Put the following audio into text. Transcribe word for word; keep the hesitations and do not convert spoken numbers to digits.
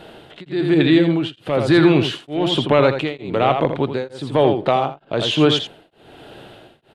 que deveríamos fazer um esforço para que a Embrapa pudesse voltar às suas